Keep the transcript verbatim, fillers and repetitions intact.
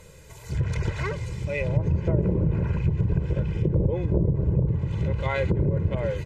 Oh yeah, once it starts, boom, look, I have to work hard.